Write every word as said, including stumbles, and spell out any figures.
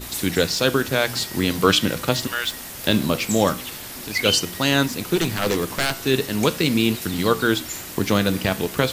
to address cyber attacks, reimbursement of customers, and much more. To discuss the plans, including how they were crafted and what they mean for New Yorkers, we're joined on the Capitol Press